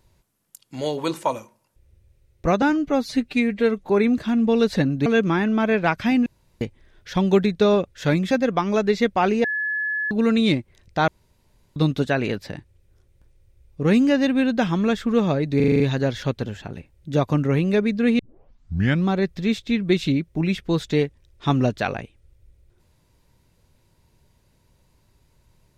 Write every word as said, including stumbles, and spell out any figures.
More will follow. প্রধান prosecutor Karim Khan বলেছেন, মায়ানমারের রাখাইন সংগঠিত সহিংসতাদের বাংলাদেশে পালিয়ে গুলো নিয়ে তার তদন্ত চালিয়েছে। রোহিঙ্গাদের বিরুদ্ধে হামলা শুরু হয় দুই হাজার সতেরো সালে, যখন রোহিঙ্গা বিদ্রোহী মিয়ানমারের ত্রিশটির বেশি পুলিশ পোস্টে হামলা চালায়।